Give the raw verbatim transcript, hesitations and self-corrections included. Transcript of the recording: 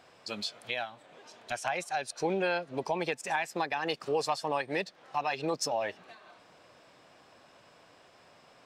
sind. Ja. Das heißt, als Kunde bekomme ich jetzt erstmal gar nicht groß was von euch mit, aber ich nutze euch.